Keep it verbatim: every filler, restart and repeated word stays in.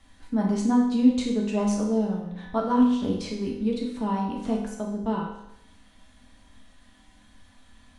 Movement is not due to the dress alone, but largely to the beautifying effects of the bath.